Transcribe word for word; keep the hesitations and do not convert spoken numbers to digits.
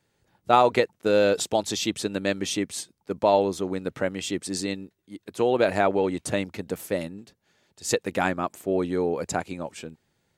they'll get the sponsorships and the memberships. The Bowlers will win the premierships. Is in it's all about how well your team can defend to set the game up for your attacking option.